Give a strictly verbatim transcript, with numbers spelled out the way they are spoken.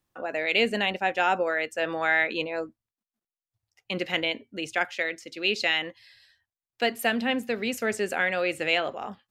whether it is a nine to five job or it's a more, you know, independently structured situation. But sometimes the resources aren't always available.